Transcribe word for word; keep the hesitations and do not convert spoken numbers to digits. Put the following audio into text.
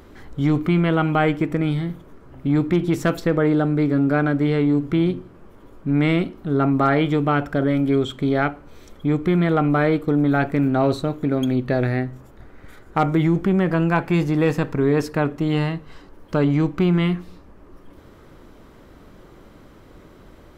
UP में लंबाई कितनी है? यूपी की सबसे बड़ी लंबी गंगा नदी है। यूपी में लंबाई जो बात करेंगे उसकी आप, यूपी में लंबाई कुल मिला के नौ सौ किलोमीटर है। अब यूपी में गंगा किस ज़िले से प्रवेश करती है? तो यूपी में